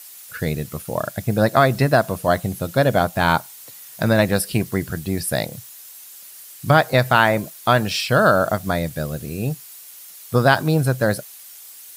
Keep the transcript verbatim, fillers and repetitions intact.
created before. I can be like, oh, I did that before. I can feel good about that. And then I just keep reproducing. But if I'm unsure of my ability, well, that means that there's